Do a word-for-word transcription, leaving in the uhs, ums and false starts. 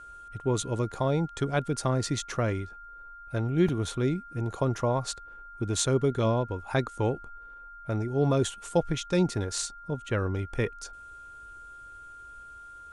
It was of a kind to advertise his trade, and ludicrously in contrast with the sober garb of Hagthorpe and the almost foppish daintiness of Jeremy Pitt.